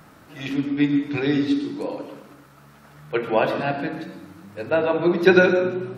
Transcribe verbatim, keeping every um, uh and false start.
He should bring praise to God. But what happened? എന്താ സംഭവിച്ചത്?